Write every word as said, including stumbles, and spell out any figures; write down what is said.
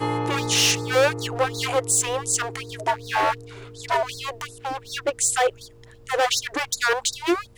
Were you sure when you had seen something of the heart, you were in the fever of excitement that I should return to you?